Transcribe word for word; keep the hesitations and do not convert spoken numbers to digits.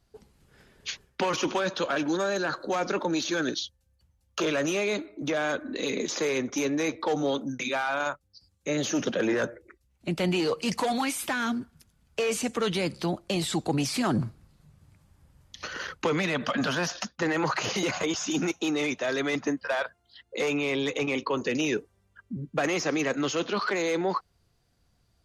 Por supuesto, alguna de las cuatro comisiones que la niegue ya eh, se entiende como negada en su totalidad. Entendido. ¿Y cómo está ese proyecto en su comisión? Pues mire, entonces tenemos que ya ahí sin inevitablemente entrar en el, en el contenido. Vanessa, mira, nosotros creemos